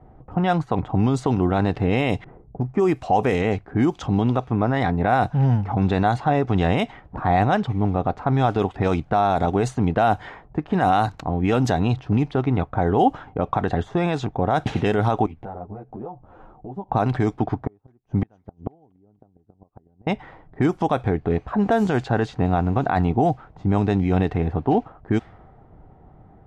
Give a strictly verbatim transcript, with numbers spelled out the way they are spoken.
편향성, 전문성 논란에 대해 국교의 법에 교육 전문가뿐만이 아니라 음. 경제나 사회 분야의 다양한 전문가가 참여하도록 되어 있다라고 했습니다. 특히나 어, 위원장이 중립적인 역할로 역할을 잘 수행해 줄 거라 기대를 하고 있다라고 했고요. 오석환 교육부 국교의 설립 준비단장도 위원장 내정과 관련해 교육부가 별도의 판단 절차를 진행하는 건 아니고 지명된 위원에 대해서도 교육